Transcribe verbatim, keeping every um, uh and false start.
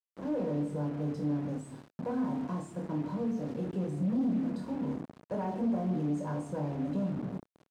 Prayer is likely to notice, but as the composer, it gives me a tool that I can then use elsewhere in the game.